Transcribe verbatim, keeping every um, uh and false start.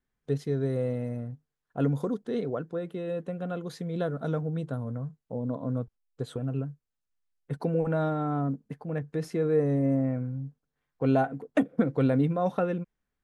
especie de... A lo mejor ustedes igual puede que tengan algo similar a las humitas, ¿o no? ¿O no, o no te suenan las? Es como una, es como una especie de... Con la, con la misma hoja del